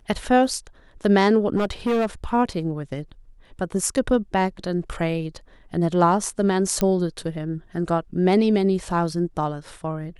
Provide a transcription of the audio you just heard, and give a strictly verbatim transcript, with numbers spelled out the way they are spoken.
At first the man would not hear of parting with it, but the skipper begged and prayed, and at last the man sold it to him and got many, many thousand dollars for it.